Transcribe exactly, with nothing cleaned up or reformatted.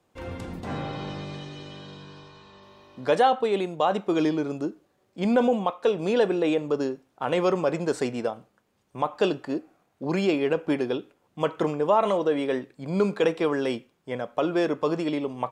கஜா புயலின் பாதிப்புகளிலிருந்து இன்னமும் மக்கள் மீளவில்லை என்பது அனைவரும் அறிந்த செய்திதான். மக்களுக்கு உரிய இழப்பீடுகள் மற்றும் நிவாரண உதவிகள் இன்னும் கிடைக்கவில்லை என பல்வேறு பகுதிகளிலும்